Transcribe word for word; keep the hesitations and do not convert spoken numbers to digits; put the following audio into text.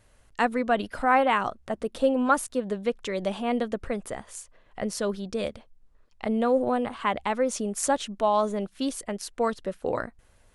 Everybody cried out that the king must give the victor the hand of the princess, and so he did. And no one had ever seen such balls and feasts and sports before.